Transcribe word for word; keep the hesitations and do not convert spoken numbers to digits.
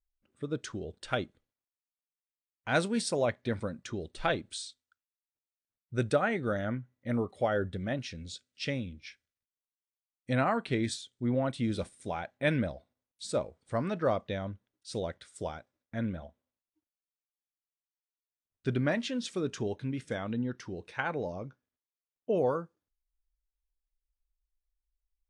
for the tool type. As we select different tool types, the diagram and required dimensions change. In our case, we want to use a flat end mill. So, from the drop-down, select Flat End Mill. The dimensions for the tool can be found in your tool catalog, or